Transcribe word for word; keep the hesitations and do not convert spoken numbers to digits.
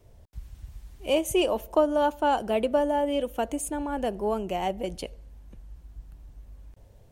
އޭ ސީ އޮފްކޮށްލާފައި ގަޑިބަލާލިއިރު ފަތިސް ނަމާދަށް ގޮވަން ގާތްވެއްޖެ